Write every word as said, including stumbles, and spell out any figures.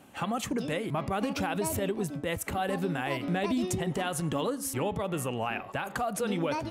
How much would it be? My brother Travis said it was the best card ever made. Maybe ten thousand dollars? Your brother's a liar. That card's only worth